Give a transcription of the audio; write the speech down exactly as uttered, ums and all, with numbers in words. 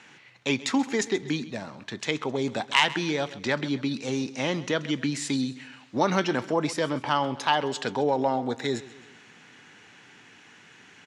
A two-fisted beatdown to take away the I B F, W B A, and W B C one forty-seven pound titles to go along with his